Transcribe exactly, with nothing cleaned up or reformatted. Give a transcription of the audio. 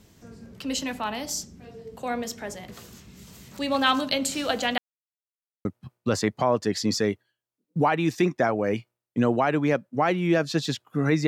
Commissioner Faunus? Present. Quorum is present. We will now move into agenda. Let's say politics, and you say, why do you think that way? You know, why do we have, why do you have such a crazy